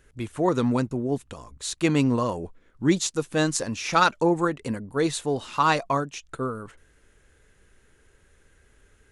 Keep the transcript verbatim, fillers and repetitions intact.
Before them went the wolf dog, skimming low, reached the fence and shot over it in a graceful, high-arched curve.